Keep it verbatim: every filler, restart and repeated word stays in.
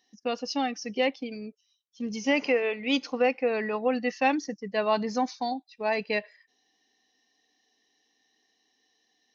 cette conversation avec ce gars qui me, qui me disait que lui, il trouvait que le rôle des femmes, c'était d'avoir des enfants, tu vois, et que